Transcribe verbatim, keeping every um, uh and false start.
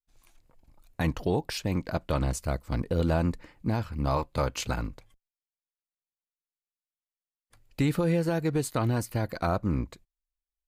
Ein Trog schwenkt ab Donnerstag von Irland nach Norddeutschland. Die Vorhersage bis Donnerstagabend.